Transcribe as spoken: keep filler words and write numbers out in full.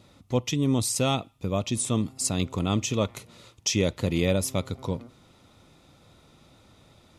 Počinjemo sa pevačicom Sanjko Namčilak, čija karijera svakako